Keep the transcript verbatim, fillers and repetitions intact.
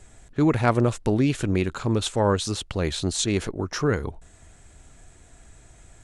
Who would have enough belief in me to come as far as this place and see if it were true?